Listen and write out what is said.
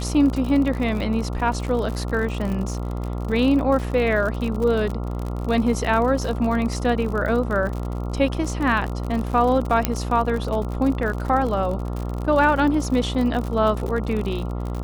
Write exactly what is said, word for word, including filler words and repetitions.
seemed to hinder him in these pastoral excursions. Rain or fair, he would, when his hours of morning study were over, take his hat and, followed by his father's old pointer, Carlo, go out on his mission of love or duty,